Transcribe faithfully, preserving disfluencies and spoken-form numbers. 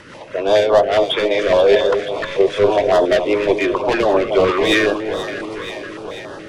جناب و همچنین آقای دکتر محمدی مدیر کل اونجا روی